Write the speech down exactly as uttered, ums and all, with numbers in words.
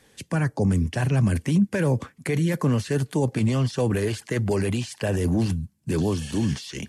para comentarla, Martín, pero quería conocer tu opinión sobre este bolerista de voz, de voz dulce.